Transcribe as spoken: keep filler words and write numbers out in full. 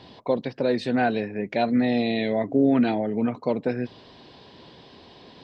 cortes tradicionales de carne vacuna o algunos cortes de